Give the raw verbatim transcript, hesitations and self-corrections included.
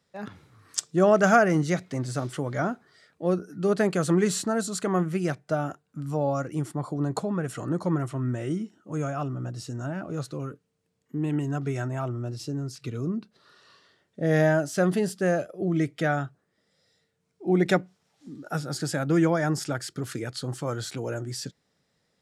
Ja. ja, det här är en jätteintressant fråga. Och då tänker jag som lyssnare så ska man veta var informationen kommer ifrån. Nu kommer den från mig och jag är allmänmedicinare och jag står med mina ben i allmänmedicinens grund. Eh, sen finns det olika, olika alltså jag ska säga, då är jag en slags profet som föreslår en viss